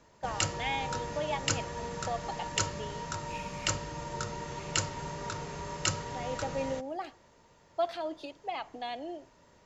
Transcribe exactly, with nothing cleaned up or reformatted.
ก่อนหน้านี้ก็ยังเห็นตัวปกติดีใครจะไปรู้ล่ะว่าเขาคิดแบบนั้น